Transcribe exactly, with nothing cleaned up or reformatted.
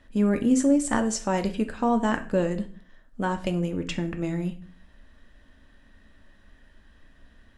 You are easily satisfied if you call that good, laughingly returned Mary.